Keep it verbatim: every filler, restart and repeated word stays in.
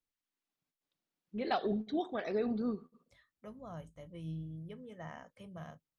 Nghĩa là uống thuốc mà lại gây ung thư. Đúng rồi, tại vì giống như là khi mà